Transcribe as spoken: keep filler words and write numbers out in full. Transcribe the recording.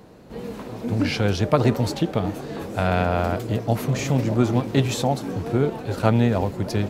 Donc je n'ai pas de réponse type euh, et en fonction du besoin et du centre, on peut être amené à recruter